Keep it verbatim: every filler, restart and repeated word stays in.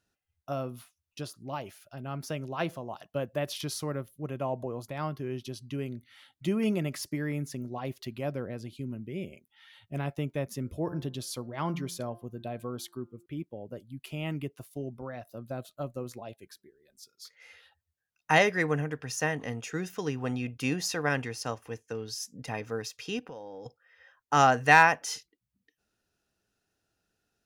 of just life. I know I'm saying life a lot, but that's just sort of what it all boils down to, is just doing, doing and experiencing life together as a human being. And I think that's important to just surround yourself with a diverse group of people that you can get the full breadth of that, of those life experiences. I agree one hundred percent. And truthfully, when you do surround yourself with those diverse people, uh, that